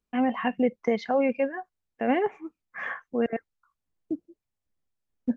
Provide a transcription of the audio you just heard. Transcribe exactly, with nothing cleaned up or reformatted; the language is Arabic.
اعمل حفلة شوي كده. تمام. و...